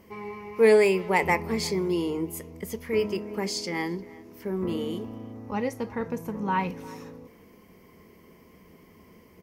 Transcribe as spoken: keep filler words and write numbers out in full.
Really, what that question means, it's a pretty deep question for me. What is the purpose of life?